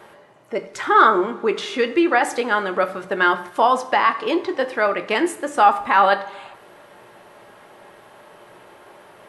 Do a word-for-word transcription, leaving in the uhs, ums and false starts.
The tongue, which should be resting on the roof of the mouth, falls back into the throat against the soft palate.